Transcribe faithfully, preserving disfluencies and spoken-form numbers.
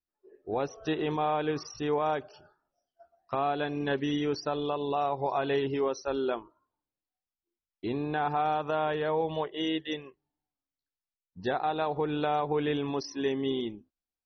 واستئمال السواك. قال النبي صلى الله عليه وسلم: إن هذا يوم عيد جعله الله للمسلمين،